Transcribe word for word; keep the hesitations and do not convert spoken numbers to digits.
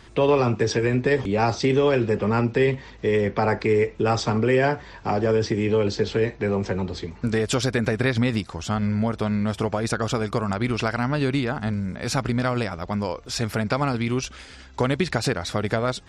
Todo el antecedente ya ha sido el detonante eh, para que la Asamblea haya decidido el cese de don Fernando Simón. De hecho, setenta y tres médicos han muerto en nuestro país a causa del coronavirus, la gran mayoría en esa primera oleada, cuando se enfrentaban al virus con EPIs caseras fabricadas